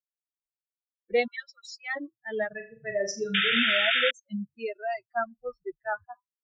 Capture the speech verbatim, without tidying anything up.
Premio Social a la Recuperación de Humedales en Tierra de Campos de Caja